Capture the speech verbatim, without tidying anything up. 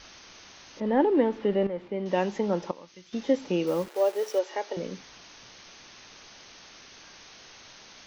Another male student is seen dancing on top of the teacher's table while this was happening.